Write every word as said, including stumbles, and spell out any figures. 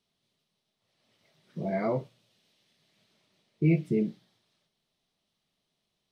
twelve, eighteen,